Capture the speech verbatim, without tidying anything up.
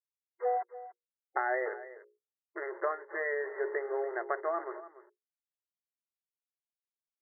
A ver, entonces yo tengo una. ¿Cuánto vamos?